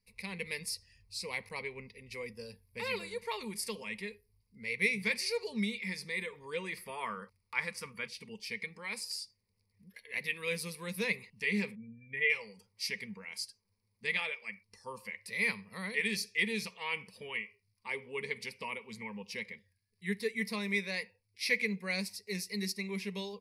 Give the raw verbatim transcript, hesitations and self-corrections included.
condiments, so I probably wouldn't enjoy the veggie. I don't know, you probably would still like it. Maybe. Vegetable meat has made it really far. I had some vegetable chicken breasts. I didn't realize those were a thing. They have nailed chicken breast. They got it, like, perfect. Damn, all right. It is it is on point. I would have just thought it was normal chicken. You're t- you're telling me that chicken breast is indistinguishable